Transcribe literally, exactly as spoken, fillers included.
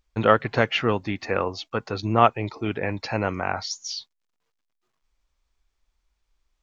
and architectural details but does not include antenna masts.